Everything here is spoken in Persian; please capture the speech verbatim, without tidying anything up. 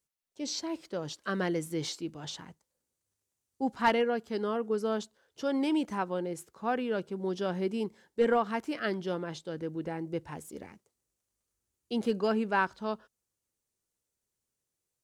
که شک داشت عمل زشتی باشد. او پره را کنار گذاشت چون نمی توانست کاری را که مجاهدین به راحتی انجامش داده بودند بپذیرد. اینکه گاهی وقتها